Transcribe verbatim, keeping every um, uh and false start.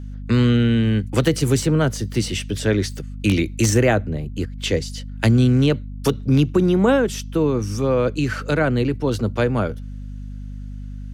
м- вот эти восемнадцать тысяч специалистов, или изрядная их часть, они не, вот не понимают, что в их рано или поздно поймают?